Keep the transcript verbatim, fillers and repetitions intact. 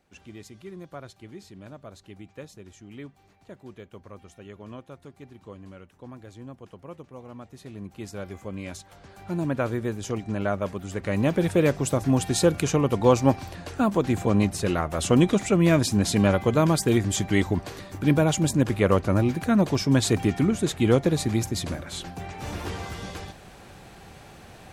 Κυρίες και κύριοι, είναι Παρασκευή σήμερα, Παρασκευή τέσσερις Ιουλίου, και ακούτε το πρώτο στα γεγονότα, το κεντρικό ενημερωτικό μαγκαζίνο από το πρώτο πρόγραμμα της ελληνικής ραδιοφωνίας. Αναμεταδίδεται σε όλη την Ελλάδα από τους δεκαεννιά περιφερειακούς σταθμούς της ΕΡΤ και σε όλο τον κόσμο από τη Φωνή της Ελλάδας. Ο Νίκος Ψωμιάδης είναι σήμερα κοντά μας στη ρύθμιση του ήχου. Πριν περάσουμε στην επικαιρότητα αναλυτικά, να ακούσουμε σε τίτλους τις κυριότερες ειδήσεις της ημέρας.